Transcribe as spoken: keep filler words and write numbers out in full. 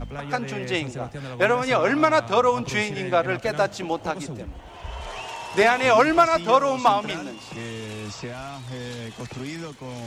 악한 존재인가? 여러분이 얼마나 더러운 죄인인가를 깨닫지 못하기 때문에 내 안에 얼마나 더러운 마음이 있는지